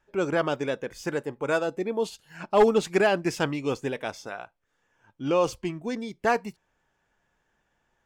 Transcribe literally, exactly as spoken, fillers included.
Programa de la tercera temporada tenemos a unos grandes amigos de la casa, los Pinguini Tati.